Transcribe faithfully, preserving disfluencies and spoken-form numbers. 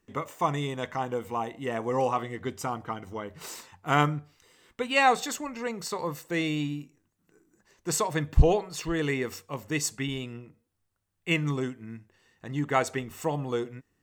but funny in a kind of like, yeah, we're all having a good time kind of way. Um, but yeah, I was just wondering sort of the the sort of importance really of, of this being in Luton and you guys being from Luton.